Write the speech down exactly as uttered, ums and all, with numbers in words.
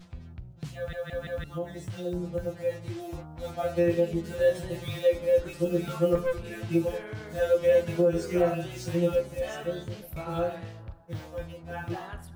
creativo, es creativo, es creativo,